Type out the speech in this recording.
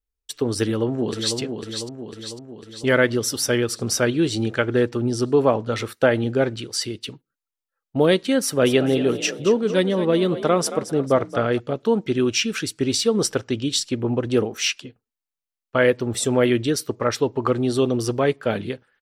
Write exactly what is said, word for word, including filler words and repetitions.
в зрелом возрасте. Я родился в Советском Союзе, никогда этого не забывал, даже втайне гордился этим. Мой отец, военный летчик, долго гонял военно-транспортные борта и потом, переучившись, пересел на стратегические бомбардировщики. Поэтому все мое детство прошло по гарнизонам Забайкалья,